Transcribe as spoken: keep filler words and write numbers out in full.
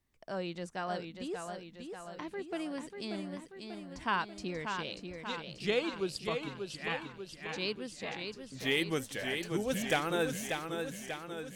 Oh, you just got oh, you just got you just got everybody was everybody in was in top tier shape. Jade was Jade was Jade was Jade was Jade was Jade was Jade. Who was Donna's Donna's Donna's